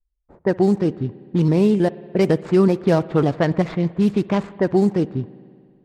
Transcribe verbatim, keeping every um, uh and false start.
punto it, email redazione chiocciola fantascientificast punto it.